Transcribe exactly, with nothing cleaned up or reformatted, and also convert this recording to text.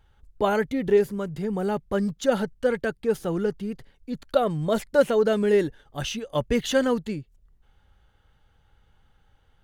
Party ड्रेसमध्ये मला पंच्याहत्तर टक्के सवलतीत इतका मस्त सौदा मिळेल अशी अपेक्षा नव्हती.